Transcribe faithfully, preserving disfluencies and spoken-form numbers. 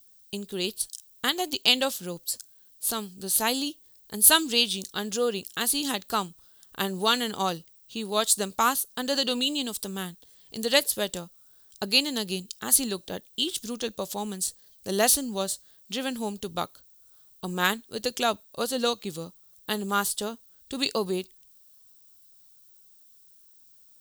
in crates and at the end of ropes, some docilely and some raging and roaring as he had come, and one and all he watched them pass under the dominion of the man in the red sweater. Again and again, as he looked at each brutal performance, the lesson was driven home to Buck. A man with a club was a lawgiver, and a master to be obeyed